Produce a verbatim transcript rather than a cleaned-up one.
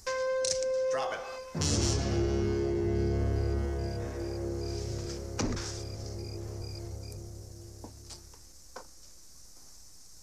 Drop it.